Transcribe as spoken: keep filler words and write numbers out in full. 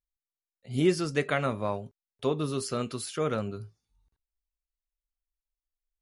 Risos de carnaval, todos os santos chorando.